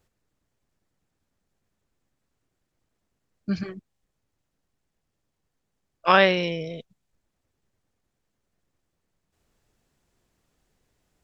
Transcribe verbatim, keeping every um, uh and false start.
Hı hı. Ay.